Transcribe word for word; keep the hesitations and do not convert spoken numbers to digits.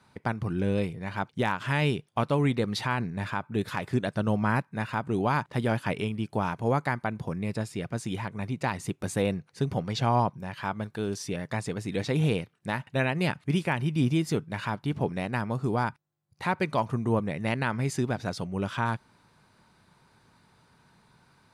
ปันผลเลยนะครับอยากให้ Auto Redemption นะครับหรือขายคืนอัตโนมัตินะครับหรือว่าทยอยขายเองดีกว่าเพราะว่าการปันผลเนี่ยจะเสียภาษีหักหน้าที่จ่าย สิบเปอร์เซ็นต์ ซึ่งผมไม่ชอบนะครับมันคือเสียการเสียภาษีโดยใช้เหตุนะดังนั้นเนี่ยวิธีการที่ดีที่สุดนะครับที่ผมแนะนำก็คือว่าถ้าเป็นกองทุนรวมเนี่ยแนะนำให้ซื้อแบบสะสมมูลค่า